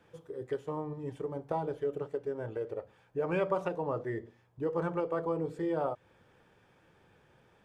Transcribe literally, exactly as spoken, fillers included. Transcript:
que son instrumentales y otros que tienen letras. Y a mí me pasa como a ti. Yo, por ejemplo, de Paco de Lucía,